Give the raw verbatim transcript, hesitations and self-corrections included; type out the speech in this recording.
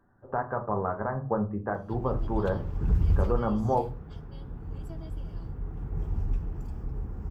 destaca per la gran quantitat d'obertures que donen molt